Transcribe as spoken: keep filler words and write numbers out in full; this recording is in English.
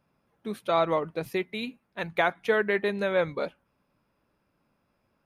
to starve out the city and captured it in November.